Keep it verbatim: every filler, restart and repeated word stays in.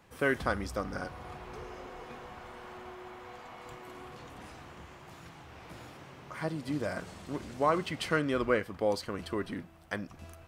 Third time he's done that. How do you do that? Why would you turn the other way if the ball is coming towards you and